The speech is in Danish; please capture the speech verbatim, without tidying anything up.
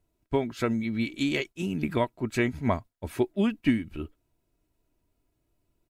punkt, som vi jeg egentlig godt kunne tænke mig at få uddybet.